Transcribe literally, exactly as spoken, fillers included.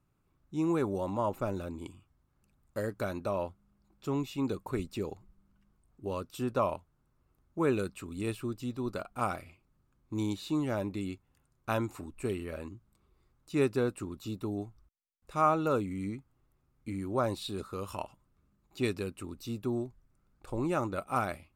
因为我冒犯了你而感到衷心的愧疚。我知道为了主耶稣基督的爱，你欣然地安抚罪人，借着主基督，他乐于与万事和好。借着主基督同样的爱，